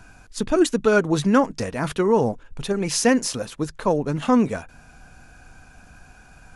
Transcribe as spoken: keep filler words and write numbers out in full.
Suppose the bird was not dead after all, but only senseless with cold and hunger.